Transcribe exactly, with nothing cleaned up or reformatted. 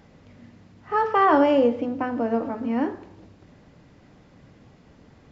how far away is Simpang Bedok from here